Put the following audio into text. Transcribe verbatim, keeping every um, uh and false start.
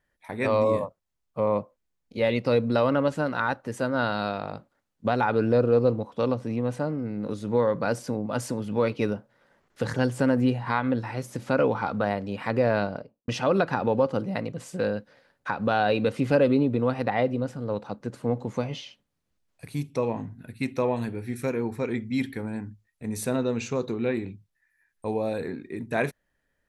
الحاجات دي يعني. اه اه. يعني طيب لو انا مثلا قعدت سنة بلعب اللي هي الرياضة المختلطة دي، مثلا اسبوع بقسم ومقسم اسبوعي كده، في خلال السنة دي هعمل هحس بفرق وهبقى يعني حاجة، مش هقول لك هبقى بطل يعني، بس هبقى يبقى في فرق بيني وبين واحد عادي مثلا لو اتحطيت في موقف وحش. اكيد طبعا، اكيد طبعا هيبقى في فرق، وفرق كبير كمان. يعني السنة ده مش وقت قليل. هو ال- انت عارف